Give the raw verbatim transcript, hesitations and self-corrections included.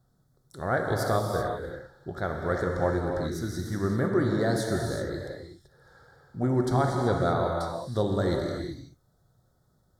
All right, we'll stop there. We'll kind of break it apart into pieces. If you remember yesterday, we were talking about the lady